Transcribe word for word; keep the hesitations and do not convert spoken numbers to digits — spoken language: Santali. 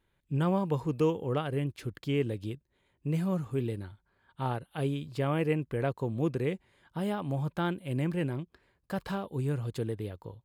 ᱱᱟᱶᱟ ᱵᱟᱹᱦᱩ ᱫᱚ ᱚᱲᱟᱜ ᱨᱮᱱ ᱪᱷᱩᱴᱠᱤᱭᱮ ᱞᱟᱹᱜᱤᱫ ᱱᱮᱦᱚᱨ ᱦᱩᱭ ᱞᱮᱱᱟ ᱟᱨ ᱟᱹᱭᱤᱡ ᱡᱟᱶᱟᱭ ᱨᱮᱱ ᱯᱮᱲᱟᱠᱚ ᱢᱩᱫᱽᱨᱮ ᱟᱭᱟᱜ ᱢᱚᱦᱚᱛᱟᱱ ᱮᱱᱮᱢ ᱨᱮᱱᱟᱜ ᱠᱟᱛᱷᱟ ᱩᱭᱦᱟᱹᱨ ᱚᱪᱚ ᱞᱮᱫᱮᱭᱟᱠᱚ ᱾